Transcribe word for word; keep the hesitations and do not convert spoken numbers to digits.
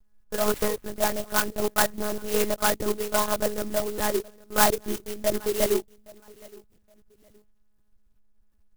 వివాహ బంధంలో ఉన్నారు. వారికి ఇద్దరు పిల్లలు.